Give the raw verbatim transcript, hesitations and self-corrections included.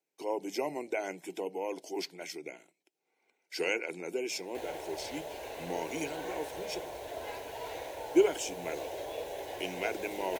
تا به جا ماندند که تا به حال خشک نشدند. شاید از نظر شما در خورشید ماهی هم یافت می‌شود. ببخشید مرا، این مرد ما